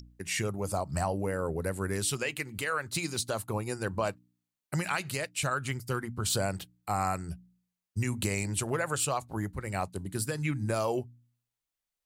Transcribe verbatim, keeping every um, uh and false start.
it should without malware or whatever it is. So they can guarantee the stuff going in there. But I mean, I get charging thirty percent on new games or whatever software you're putting out there, because then you know